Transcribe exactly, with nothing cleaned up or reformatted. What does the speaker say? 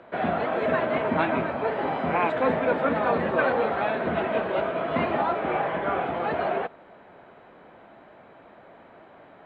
Das kostet wieder fünftausend Euro.